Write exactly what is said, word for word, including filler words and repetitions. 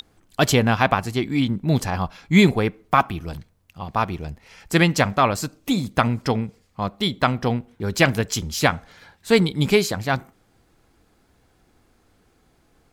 而且呢还把这些运木材、哦、运回巴比伦、哦、巴比伦这边讲到了是地当中、哦、地当中有这样的景象，所以 你, 你可以想象